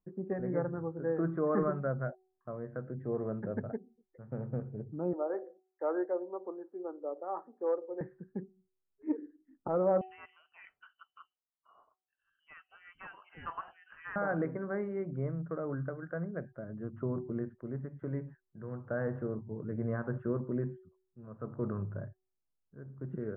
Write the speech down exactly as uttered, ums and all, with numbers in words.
किसी के भी घर लेकिन में घुस तू तू चोर गए। बनता था, हमेशा तू चोर बनता था। नहीं भाई, कभी कभी मैं पुलिस भी बनता था, चोर पुलिस। हर बार हाँ लेकिन भाई ये गेम थोड़ा उल्टा पुल्टा नहीं लगता है? जो चोर पुलिस, पुलिस एक्चुअली ढूंढता है चोर को, लेकिन यहाँ तो चोर पुलिस सबको ढूंढता है। कुछ